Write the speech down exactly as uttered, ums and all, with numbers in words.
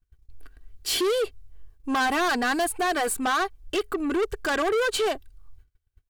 છી! મારા અનાનસના રસમાં એક મૃત કરોળિયો છે.